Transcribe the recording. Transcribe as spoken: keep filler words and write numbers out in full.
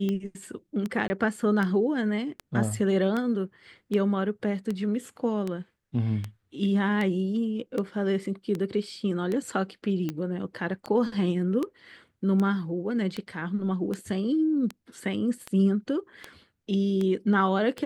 Isso, um cara passou na rua, né, Ah, acelerando, e eu moro perto de uma escola. uhum. E aí eu falei assim, querida Cristina, olha só que perigo, né? O cara correndo numa rua, né, de carro, numa rua sem, sem cinto, e na hora que